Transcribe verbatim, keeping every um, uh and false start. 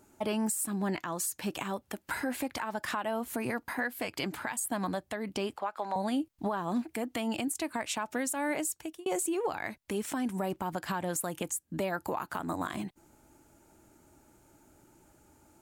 letting someone else pick out the perfect avocado for your perfect impress them on the third date guacamole? Well, good thing Instacart shoppers are as picky as you are. They find ripe avocados like it's their guac on the line.